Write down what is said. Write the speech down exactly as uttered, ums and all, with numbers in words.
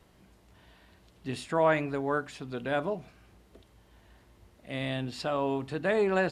destroying the works of the devil. And so today let's